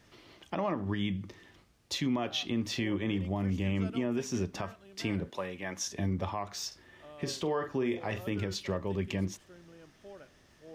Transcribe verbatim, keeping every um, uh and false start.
I don't want to read too much into any one game. You know, this is a tough team to play against, and the Hawks historically, I think, have struggled against